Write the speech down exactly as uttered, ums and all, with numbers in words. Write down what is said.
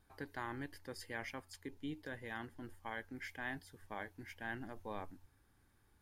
hatte damit das Herrschaftsgebiet der Herren von Falkenstein zu Falkenstein erworben.